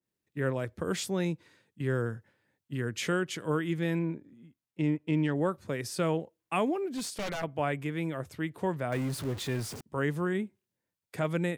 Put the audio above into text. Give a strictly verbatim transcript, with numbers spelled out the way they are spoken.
your life personally, your your church, or even in, in your workplace. So I want to just start out by giving our three core values, which is bravery, covenant,